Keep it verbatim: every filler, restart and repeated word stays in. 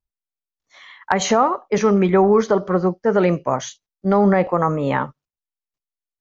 Això és un millor ús del producte de l'impost, no una economia.